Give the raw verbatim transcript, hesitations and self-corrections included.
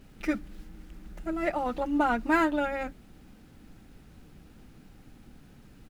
คือถ้าไล่ออกลำบากมากเลยอะ